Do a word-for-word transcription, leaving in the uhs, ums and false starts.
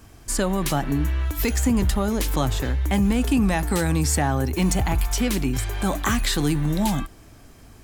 sew a button, fixing a toilet flusher, and making macaroni salad into activities they'll actually want.